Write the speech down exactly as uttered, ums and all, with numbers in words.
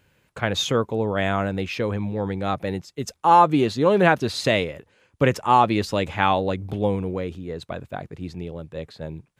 kind of circle around, and they show him warming up, and it's it's obvious. You don't even have to say it, but it's obvious like how like blown away he is by the fact that he's in the Olympics, and